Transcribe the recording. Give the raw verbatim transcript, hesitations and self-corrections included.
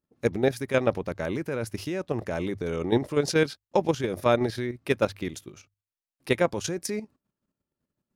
Εμπνεύστηκαν από τα καλύτερα στοιχεία των καλύτερων influencers, όπως η εμφάνιση και τα skills τους. Και κάπως έτσι